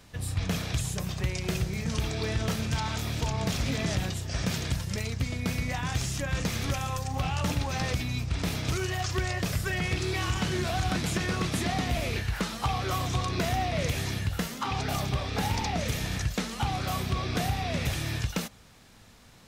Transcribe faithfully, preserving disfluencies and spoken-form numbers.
Something you will not forget. Maybe I should throw away everything I learned today. All over me, all over me, all over me.